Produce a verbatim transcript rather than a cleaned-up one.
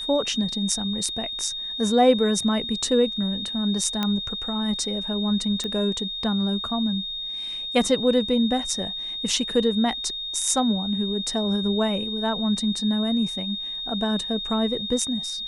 fortunate in some respects, as labourers might be too ignorant to understand the propriety of her wanting to go to Dunlow Common. Yet it would have been better if she could have met someone who would tell her the way without wanting to know anything about her private business.